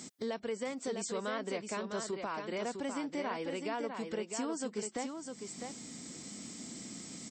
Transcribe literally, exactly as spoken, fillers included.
La presenza di sua madre accanto a suo padre rappresenterà il regalo più prezioso che Steph